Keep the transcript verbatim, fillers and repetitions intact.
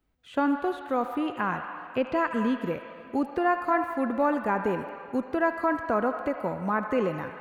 Santosh trophy ᱟᱨ ᱮᱴᱟᱜ league ᱨᱮ Uttarakhand football ᱜᱟᱫᱮᱞ ᱩᱛᱛᱚᱨᱟᱠᱷᱚᱱᱰ ᱛᱚᱨᱚᱯᱷ ᱛᱮᱠᱚ ᱢᱟᱲᱛᱮ ᱞᱮᱱᱟ ᱾